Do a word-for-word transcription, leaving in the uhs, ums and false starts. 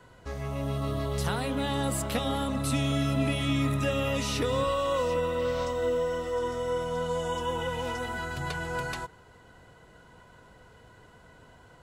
Time has come to leave the shore.